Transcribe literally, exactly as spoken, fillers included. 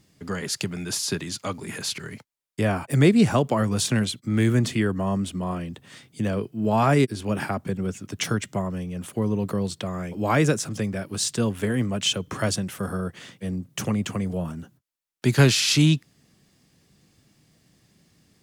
grace given this city's ugly history. Yeah, and maybe help our listeners move into your mom's mind. You know, why is what happened with the church bombing and four little girls dying, why is that something that was still very much so present for her in twenty twenty-one? Because she